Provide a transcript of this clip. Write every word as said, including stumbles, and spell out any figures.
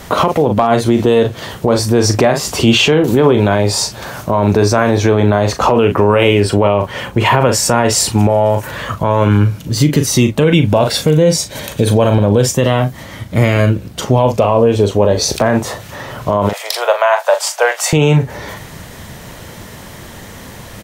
couple of buys we did was this Guess t-shirt. Really nice. Um, design is really nice. Color gray as well. We have a size small. Um, as you can see, thirty bucks for this is what I'm gonna list it at, and twelve dollars is what I spent. Um, if you do the math, that's thirteen.